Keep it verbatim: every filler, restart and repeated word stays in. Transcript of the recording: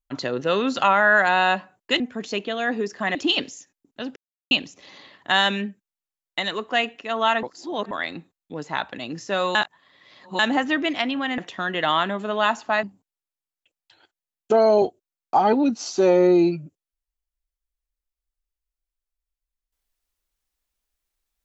Toronto. Those are uh, good in particular, who's kind of teams. Those are teams. Um, and it looked like a lot of goal scoring was happening. So uh, um, has there been anyone who have turned it on over the last five? So I would say